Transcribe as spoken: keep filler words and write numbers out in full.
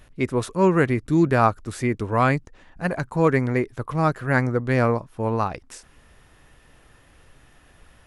It was already too dark to see to write, and accordingly the clerk rang the bell for lights.